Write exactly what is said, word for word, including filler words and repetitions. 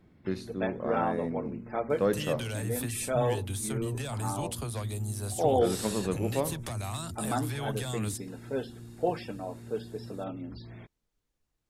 Bist du ein Deutscher? L'idée de la F S U est de solidaire les autres organisations. Vous n'étiez pas là, Hervé Auguin, le